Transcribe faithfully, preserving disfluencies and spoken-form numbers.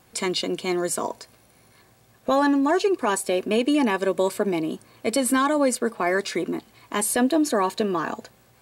tension can result. While an enlarging prostate may be inevitable for many, it does not always require treatment, as symptoms are often mild.